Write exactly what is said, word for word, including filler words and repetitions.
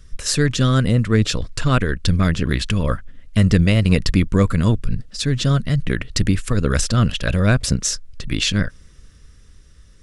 Sir John and Rachel tottered to Marjorie's door, and demanding it to be broken open, Sir John entered to be further astonished at her absence, to be sure.